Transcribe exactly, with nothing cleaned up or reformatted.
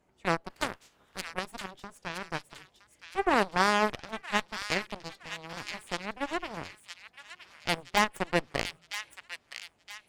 throughout the park. Residential style residents have a loud, unattractive air conditioning unit in the center of the living rooms. And that's a good thing.